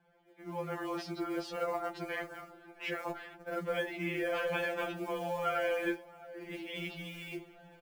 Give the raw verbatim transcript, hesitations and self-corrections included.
You will never listen to this, so I don't have to name him. Show, uh, but he, uh, he, he, he,